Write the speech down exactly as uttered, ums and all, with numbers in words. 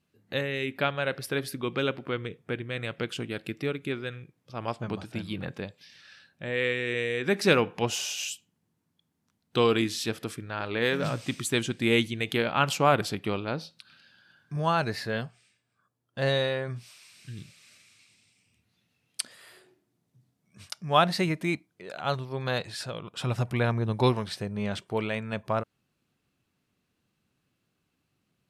ε, η κάμερα επιστρέφει στην κοπέλα που περιμένει απ' έξω για αρκετή ώρα και δεν θα μάθουμε δεν ποτέ τι γίνεται. Ε, δεν ξέρω πώς το ορίζεις αυτό το φινάλε, τι πιστεύεις ότι έγινε και αν σου άρεσε κιόλας. Μου άρεσε. Ε, mm. Μου άρεσε γιατί, αν το δούμε σε όλα αυτά που λέγαμε για τον κόσμο της ταινίας, που όλα είναι πάρα